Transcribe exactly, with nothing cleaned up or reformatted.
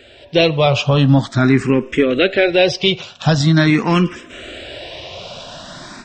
در بخش‌های مختلف را پیاده کرده است که هزینه آن